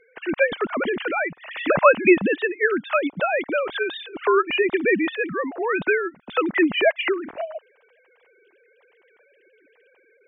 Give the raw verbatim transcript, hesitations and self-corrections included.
Thanks for coming in tonight. Is this an airtight diagnosis for shaken baby syndrome, or is there some conjecture involved?